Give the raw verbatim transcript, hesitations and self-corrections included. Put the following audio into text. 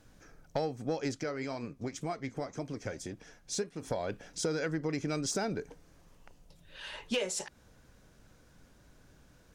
of what is going on, which might be quite complicated, simplified so that everybody can understand it. Yes.